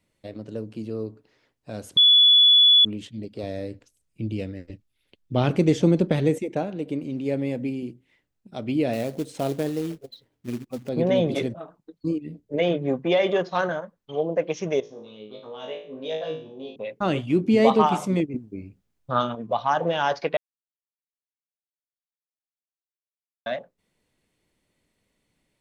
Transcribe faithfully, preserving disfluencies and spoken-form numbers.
है, मतलब कि जो पोल्यूशन लेके आया है इंडिया में। बाहर के देशों में तो पहले से ही था, लेकिन इंडिया में अभी अभी आया है, कुछ साल पहले ही। मेरे को लगता है कि इतने नहीं पिछले नहीं है। नहीं, यूपीआई जो था ना, वो मतलब किसी देश में नहीं है, ये हमारे इंडिया का यूनिक है। हाँ, यूपीआई तो बाहर किसी में भी नहीं हुई। हाँ, बाहर में आज के टाइम है